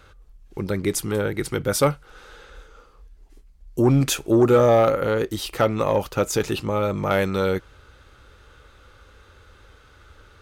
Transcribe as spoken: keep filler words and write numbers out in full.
und dann geht's mir, geht's mir besser. Und oder äh, ich kann auch tatsächlich mal meine